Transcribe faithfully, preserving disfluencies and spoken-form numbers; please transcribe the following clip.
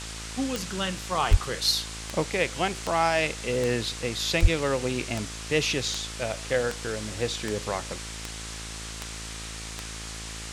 Who was Glenn Frey, Chris? Okay, Glenn Frey is a singularly ambitious uh, character in the history of rock and